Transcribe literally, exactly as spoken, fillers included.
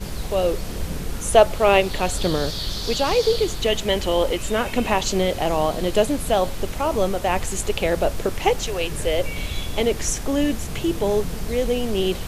quote, subprime customer, which I think is judgmental. It's not compassionate at all, and it doesn't solve the problem of access to care, but perpetuates it and excludes people who really need